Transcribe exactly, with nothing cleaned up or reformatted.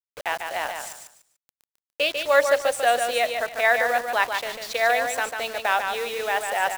S S. Each worship associate prepared a reflection sharing something about U U S S